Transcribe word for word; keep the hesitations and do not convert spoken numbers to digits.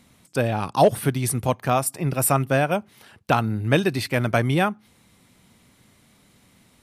der auch für diesen Podcast interessant wäre, dann melde dich gerne bei mir.